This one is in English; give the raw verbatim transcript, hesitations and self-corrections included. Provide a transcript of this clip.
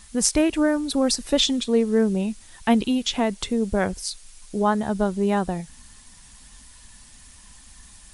The staterooms were sufficiently roomy, and each had two berths, one above the other.